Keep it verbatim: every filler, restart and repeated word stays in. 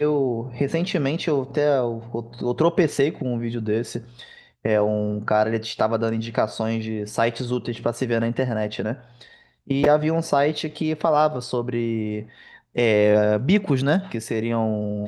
Eu, recentemente, eu até eu, eu tropecei com um vídeo desse. É um cara, ele estava dando indicações de sites úteis para se ver na internet, né? E havia um site que falava sobre é, bicos, né? Que seriam